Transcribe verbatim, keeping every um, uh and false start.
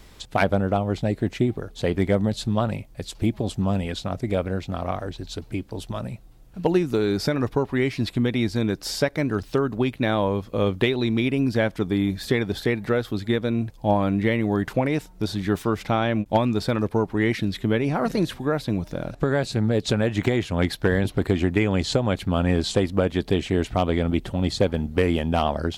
five hundred dollars an acre cheaper. Save the government some money. It's people's money. It's not the governor's, not ours. It's the people's money. I believe the Senate Appropriations Committee is in its second or third week now of, of daily meetings after the State of the State address was given on January twentieth. This is your first time on the Senate Appropriations Committee. How are things progressing with that? Progressing. It's an educational experience because you're dealing with so much money. The state's budget this year is probably going to be twenty-seven billion dollars.